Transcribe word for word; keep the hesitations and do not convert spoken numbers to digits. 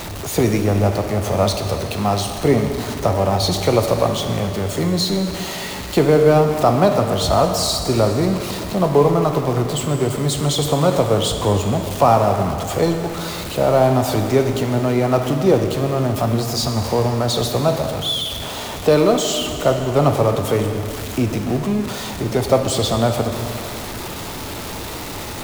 θρι ντι γυαλιά τα οποία φοράς και τα δοκιμάζεις πριν τα αγοράσεις και όλα αυτά πάνω σε μια διαφήμιση. Και βέβαια τα Metaverse Ads, δηλαδή το να μπορούμε να τοποθετήσουμε διαφημίσεις μέσα στο Metaverse κόσμο, παράδειγμα του Facebook, και άρα ένα θρι ντι αντικείμενο ή ένα τού ντι αντικείμενο να εμφανίζεται σε ένα χώρο μέσα στο Metaverse. Τέλος, κάτι που δεν αφορά το Facebook ή την Google, γιατί αυτά που σας ανέφερα